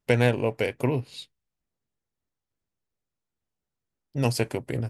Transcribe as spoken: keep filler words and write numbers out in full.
Penélope Cruz. No sé qué opina.